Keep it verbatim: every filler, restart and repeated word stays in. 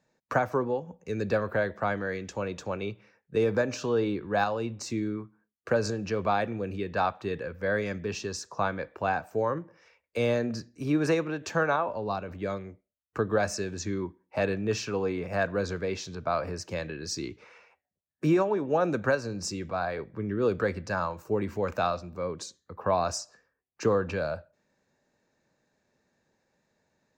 preferable in the Democratic primary in twenty twenty. They eventually rallied to President Joe Biden when he adopted a very ambitious climate platform, and he was able to turn out a lot of young progressives who had initially had reservations about his candidacy. He only won the presidency by, when you really break it down, forty-four thousand votes across Georgia.